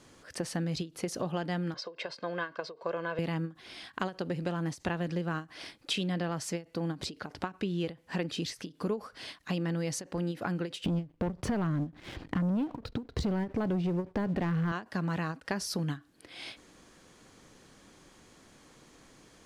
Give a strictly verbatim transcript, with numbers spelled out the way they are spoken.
chce se mi říci s ohledem na současnou nákazu koronavirem, ale to bych byla nespravedlivá. Čína dala světu například papír, hrnčířský kruh a jmenuje se po ní v angličtině porcelán. A mně odtud přilétla do života drahá kamarádka Suna.